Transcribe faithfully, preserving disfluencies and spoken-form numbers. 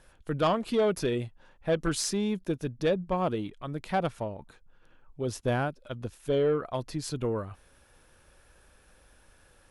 For Don Quixote had perceived that the dead body on the catafalque was that of the fair Altisidora.